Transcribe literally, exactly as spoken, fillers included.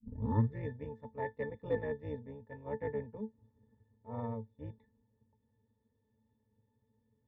energy is being supplied, chemical energy is being converted into uh, heat